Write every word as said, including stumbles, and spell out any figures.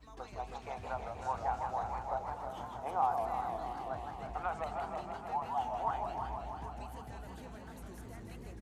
Looks like you can't get up and work out. Hang on. I'm not saying